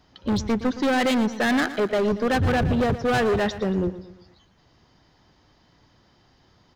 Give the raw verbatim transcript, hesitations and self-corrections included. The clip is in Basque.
instituzioaren izana eta egitura korapilatsua adierazten du.